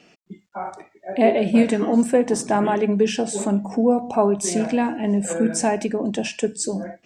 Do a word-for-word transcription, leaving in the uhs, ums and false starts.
Er erhielt im Umfeld des damaligen Bischofs von Chur, Paul Ziegler, eine frühzeitige Unterstützung.